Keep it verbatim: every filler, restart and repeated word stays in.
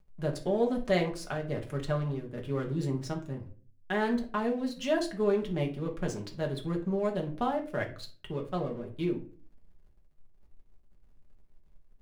That's all the thanks I get for telling you that you are losing something. And I was just going to make you a present that is worth more than five francs to a fellow like you.